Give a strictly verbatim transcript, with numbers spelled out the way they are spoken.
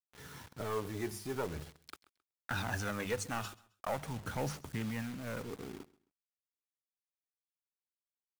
Äh, wie geht es dir damit? Also wenn wir jetzt nach Autokaufprämien äh,